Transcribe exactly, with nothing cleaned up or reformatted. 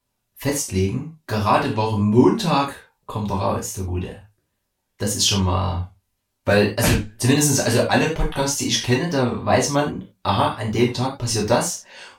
festlegen. Gerade Woche Montag kommt er raus, der Gute. Das ist schon mal, weil, also zumindest also alle Podcasts, die ich kenne, da weiß man, aha, an dem Tag passiert das.